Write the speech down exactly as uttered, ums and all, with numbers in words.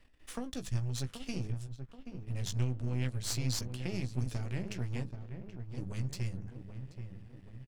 In front of him was a cave, and as no boy ever sees a cave without entering it, he went in.